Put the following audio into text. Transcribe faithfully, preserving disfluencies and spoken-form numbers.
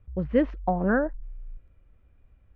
Was this honor?